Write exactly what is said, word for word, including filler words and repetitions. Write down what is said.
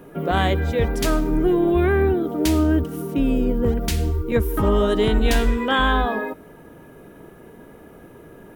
Bite your tongue, the world would feel it. Your foot in your mouth.